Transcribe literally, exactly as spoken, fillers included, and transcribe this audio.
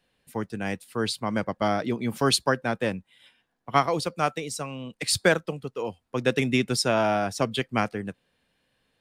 for tonight. First, mamaya papa, yung, yung first part natin, makakausap natin isang ekspertong totoo pagdating dito sa subject matter na